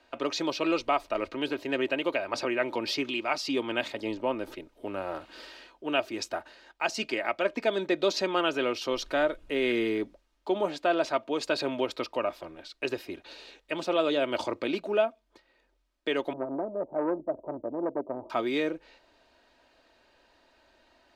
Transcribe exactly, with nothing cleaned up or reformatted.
Próximos son los BAFTA, los premios del cine británico, que además abrirán con Shirley Bassey, homenaje a James Bond, en fin, una, una fiesta. Así que, a prácticamente dos semanas de los Oscar, eh, ¿cómo están las apuestas en vuestros corazones? Es decir, hemos hablado ya de mejor película, pero como andamos a vueltas con Penélope, con Javier,